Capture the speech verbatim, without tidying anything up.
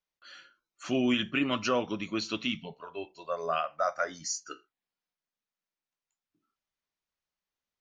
Fu il primo gioco di questo tipo prodotto dalla Data East.